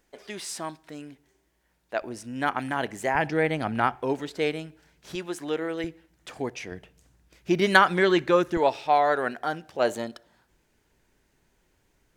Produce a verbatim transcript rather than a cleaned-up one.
through something that was not, I'm not exaggerating, I'm not overstating. He was literally tortured. He did not merely go through a hard or an unpleasant